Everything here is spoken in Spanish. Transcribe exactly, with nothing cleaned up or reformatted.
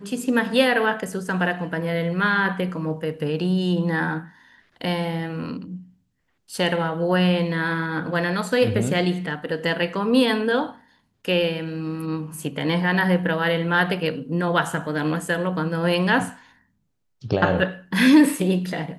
muchísimas hierbas que se usan para acompañar el mate, como peperina, em, yerbabuena. Bueno, no soy Ujú. especialista, pero te recomiendo que em, si tenés ganas de probar el mate, que no vas a poder no hacerlo cuando vengas, Claro. ap- sí, claro.